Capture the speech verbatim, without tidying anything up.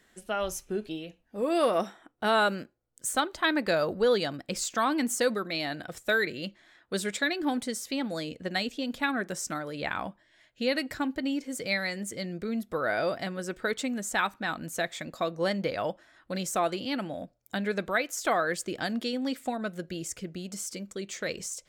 That was spooky. Ooh. Um, some time ago, William, a strong and sober man of thirty, was returning home to his family the night he encountered the snarly Yow. He had accompanied his errands in Boonesboro and was approaching the South Mountain section called Glendale when he saw the animal. Under the bright stars, the ungainly form of the beast could be distinctly traced.